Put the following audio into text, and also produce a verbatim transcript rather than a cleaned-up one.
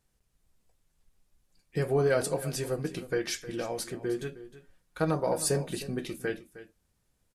Er wurde als offensiver Mittelfeldspieler ausgebildet, kann aber auf sämtlichen Mittelfeld